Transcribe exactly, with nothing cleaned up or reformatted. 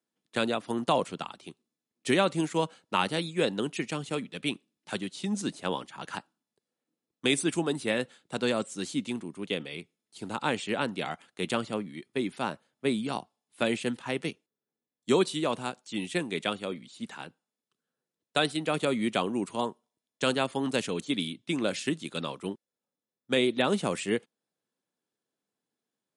张家峰到处打听，只要听说哪家医院能治张小雨的病，他就亲自前往查看。每次出门前，他都要仔细叮嘱朱建梅，请他按时按点给张小雨喂饭、喂药、翻身拍背，尤其要他谨慎给张小雨吸痰。担心张小雨长褥疮，张家峰在手机里定了十几个闹钟，每两小时